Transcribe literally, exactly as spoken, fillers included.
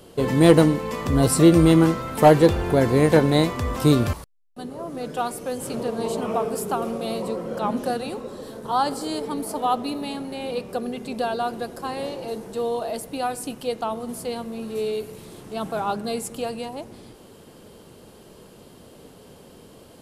Madam Nasreen Memon project coordinator ने की। मैं ट्रांसपेरेंसी इंटरनेशनल पाकिस्तान में जो काम कर रही हूँ। आज हम सवाबी में हमने एक कम्युनिटी डायलॉग रखा है जो एस पी आर सी के ताउन से हमें ये यहाँ पर ऑर्गेनाइज़ किया गया है।